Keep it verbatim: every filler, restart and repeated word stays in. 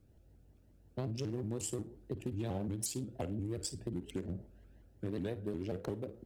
Angelo Mosso, étudiant en médecine à l'université de Chiron, est l'élève de Jacob